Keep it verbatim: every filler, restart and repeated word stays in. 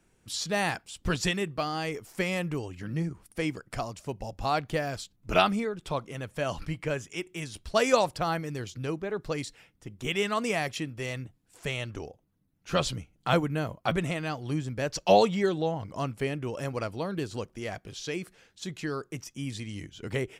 Snaps, presented by FanDuel, your new favorite college football podcast. But I'm here to talk N F L because it is playoff time and there's no better place to get in on the action than FanDuel. Trust me, I would know. I've been handing out losing bets all year long on FanDuel, and what I've learned is, look, the app is safe, secure, it's easy to use, okay?